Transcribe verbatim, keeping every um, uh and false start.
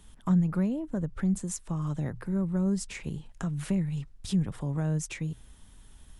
On the grave of the prince's father grew a rose tree, a very beautiful rose tree.